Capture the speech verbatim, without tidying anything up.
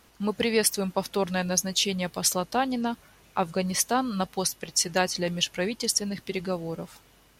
Мы приветствуем повторное назначение посла Танина, Афганистан на пост председателя межправительственных переговоров.